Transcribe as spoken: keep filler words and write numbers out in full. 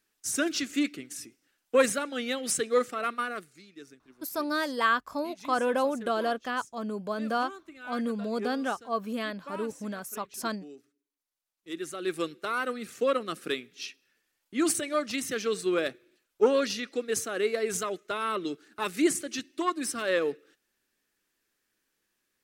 santifiquem-se, pois amanhã o Senhor fará maravilhas entre vocês. उसँग लाखौं करोडौं डलरका अनुबन्ध, अनुमोदन र अभियानहरू हुन सक्छन्. Eles a levantaram e foram na frente. E o Senhor disse a Josué: hoje começarei a exaltá-lo à vista de todo Israel.